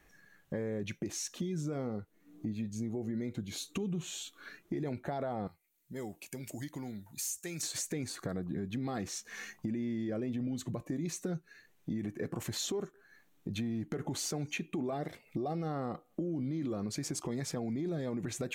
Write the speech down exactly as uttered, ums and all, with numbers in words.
é, de pesquisa e de desenvolvimento de estudos. Ele é um cara, meu, que tem um currículo extenso, extenso, cara, demais. Ele, além de músico baterista, ele é professor de percussão titular lá na UNILA. Não sei se vocês conhecem a UNILA, é a Universidade